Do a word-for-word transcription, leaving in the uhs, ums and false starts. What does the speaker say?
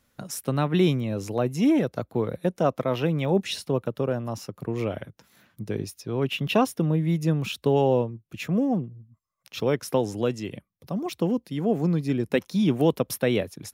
становление злодея такое — это отражение общества, которое нас окружает. То есть очень часто мы видим, что почему человек стал злодеем? Потому что вот его вынудили такие вот обстоятельства.